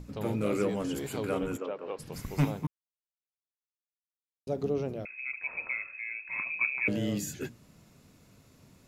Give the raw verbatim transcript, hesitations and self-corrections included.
Pewno, że on jest przegrany za to. Prosto z Poznania. Zagrożenia. Lis.